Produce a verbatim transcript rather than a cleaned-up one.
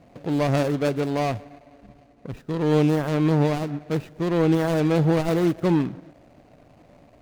اتقوا الله عباد الله واشكروا نعمه واشكروا نعمه عليكم